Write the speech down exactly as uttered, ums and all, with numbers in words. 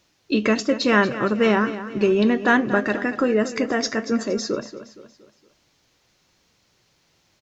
Ikastetxean, ordea, gehienetan bakarkako idazketa eskatzen zaizue.